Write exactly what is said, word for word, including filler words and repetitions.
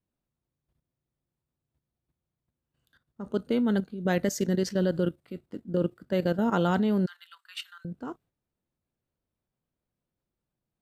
కాపోతే మనకి బయట సీనరీస్‌లలో దొరికే దొరుకుతాయి గదా! అలానే ఉందండి లొకేషన్ అంతా.